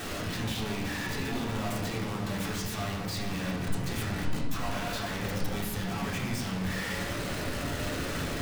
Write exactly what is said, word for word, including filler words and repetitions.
potentially take a little bit off the table and diversify into uh, different products, right? With an opportunity zone.